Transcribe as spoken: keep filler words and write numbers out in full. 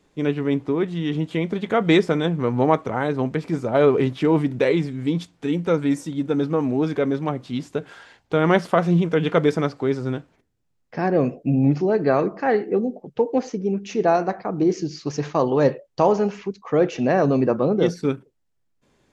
e na juventude e a gente entra de cabeça, né? Vamos atrás, vamos pesquisar. A gente ouve dez, vinte, trinta vezes seguida a mesma música, a mesma artista. Então é mais fácil a gente entrar de cabeça nas coisas, né? Cara, muito legal. E, cara, eu não tô conseguindo tirar da cabeça isso que você falou. É Thousand Foot Krutch, né? É o nome da banda? Isso.